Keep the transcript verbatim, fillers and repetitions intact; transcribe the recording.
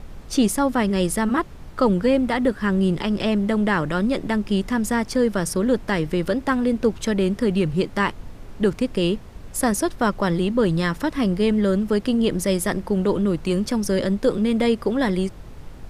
Chỉ sau vài ngày ra mắt, cổng game đã được hàng nghìn anh em đông đảo đón nhận đăng ký tham gia chơi và số lượt tải về vẫn tăng liên tục cho đến thời điểm hiện tại. Được thiết kế, sản xuất và quản lý bởi nhà phát hành game lớn với kinh nghiệm dày dặn cùng độ nổi tiếng trong giới ấn tượng nên đây cũng là lý